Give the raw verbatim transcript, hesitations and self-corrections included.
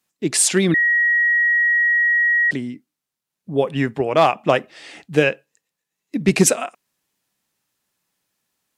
extremely what you've brought up, like the because